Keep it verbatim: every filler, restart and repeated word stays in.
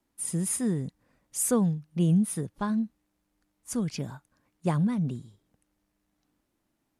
词四，送林子方，作者杨万里。